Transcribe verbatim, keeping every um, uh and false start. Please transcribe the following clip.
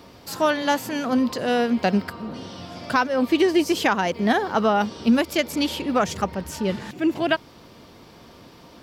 Rollen lassen und äh, dann kam irgendwie die Sicherheit, ne? Aber ich möchte es jetzt nicht überstrapazieren. Ich bin froh, dass